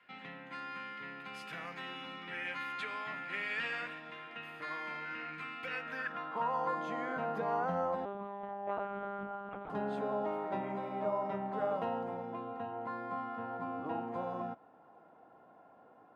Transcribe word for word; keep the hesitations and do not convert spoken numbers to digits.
It's time you lift your head from the bed that holds you down. Put your feet on the ground.